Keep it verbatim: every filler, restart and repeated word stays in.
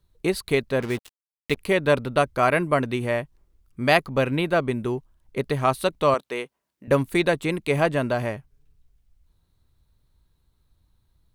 ਇਸ ਖੇਤਰ ਵਿੱਚ ਤਿੱਖੇ ਦਰਦ ਦਾ ਕਾਰਨ ਬਣਦੀ ਹੈ, ਮੈਕਬਰਨੀ ਦਾ ਬਿੰਦੂ, ਇਤਿਹਾਸਕ ਤੌਰ 'ਤੇ ਡੰਫੀ ਦਾ ਚਿੰਨ੍ਹ ਕਿਹਾ ਜਾਂਦਾ ਹੈ।